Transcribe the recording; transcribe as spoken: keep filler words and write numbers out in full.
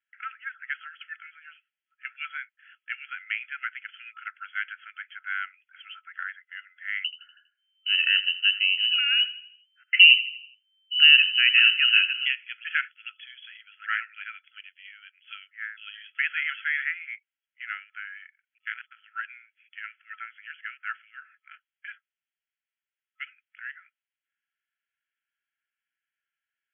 Uh, yeah, I guess for four thousand years, it wasn't, it wasn't maintained. I think if someone could have presented something to them, especially like Isaac Newton, hey,